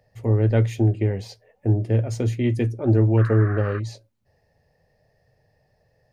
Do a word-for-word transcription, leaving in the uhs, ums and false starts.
for reduction gears and the associated underwater noise.